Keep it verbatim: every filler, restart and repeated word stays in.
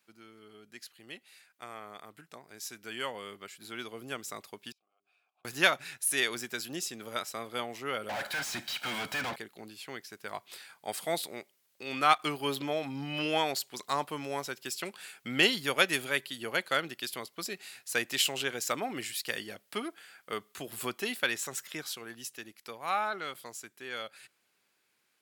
de, d'exprimer un, un bulletin. Et c'est d'ailleurs, euh, bah, je suis désolé de revenir, mais c'est un tropisme. On va dire, c'est aux États-Unis, c'est, une vraie, c'est un vrai enjeu à l'heure actuelle, c'est qui peut voter, dans quelles conditions, et cetera. En France, on, on a heureusement moins, on se pose un peu moins cette question, mais il y aurait des vrais, il y aurait quand même des questions à se poser. Ça a été changé récemment, mais jusqu'à il y a peu, euh, pour voter, il fallait s'inscrire sur les listes électorales. Enfin, c'était euh,